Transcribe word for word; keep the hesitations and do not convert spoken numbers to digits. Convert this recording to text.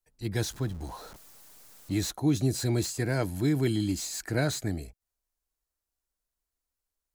и Господь Бог. Из кузницы мастера вывалились с красными